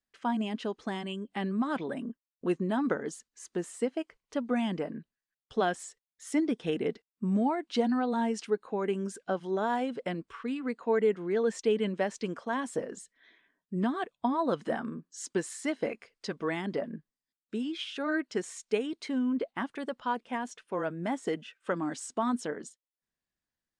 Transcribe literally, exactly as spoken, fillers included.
financial planning, and modeling with numbers specific to Brandon, plus syndicated, more generalized recordings of live and pre-recorded real estate investing classes, not all of them specific to Brandon. Be sure to stay tuned after the podcast for a message from our sponsors.